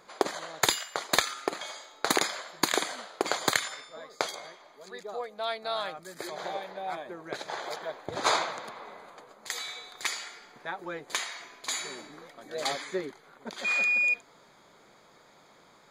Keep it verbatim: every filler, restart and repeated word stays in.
three point nine nine. Uh, after rip. Okay. That way. Yeah, let's see.